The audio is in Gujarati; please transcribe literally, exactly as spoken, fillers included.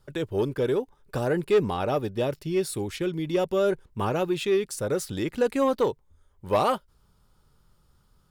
માટે ફોન કર્યો કારણ કે મારા વિદ્યાર્થીએ સોશિયલ મીડિયા પર મારા વિશે એક સરસ લેખ લખ્યો હતો. વાહ!